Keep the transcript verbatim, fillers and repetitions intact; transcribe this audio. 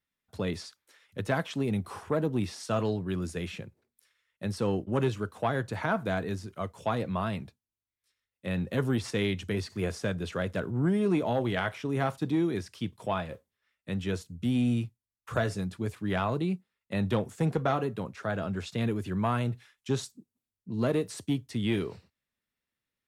place. It's actually an incredibly subtle realization. And so what is required to have that is a quiet mind. And every sage basically has said this, right? That really all we actually have to do is keep quiet and just be present with reality, and don't think about it. Don't try to understand it with your mind. Just let it speak to you.